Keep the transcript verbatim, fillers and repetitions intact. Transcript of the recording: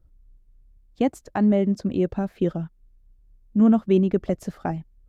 Jetzt anmelden zum Ehepaar Vierer. Nur noch wenige Plätze frei.